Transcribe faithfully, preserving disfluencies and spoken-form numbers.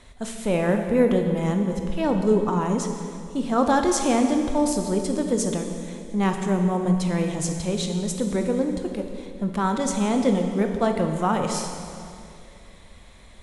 A fair, bearded man with pale blue eyes, he held out his hand impulsively to the visitor, and after a momentary hesitation, Mister Briggerland took it and found his hand in a grip like a vice.